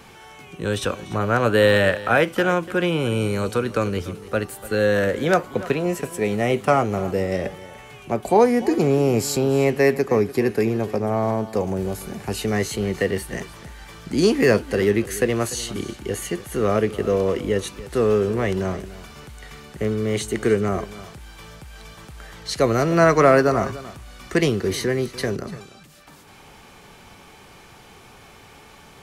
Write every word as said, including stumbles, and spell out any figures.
よいしょ。まあなので相手のプリンをトリトンで引っ張りつつ、今ここプリンセスがいないターンなので、まあこういう時に親衛隊とかをいけるといいのかなと思いますね。端前親衛隊ですね。でインフェだったらより腐りますし、いや説はあるけど、いやちょっとうまいな、延命してくるな。しかもなんならこれあれだな、プリンが後ろに行っちゃうんだ。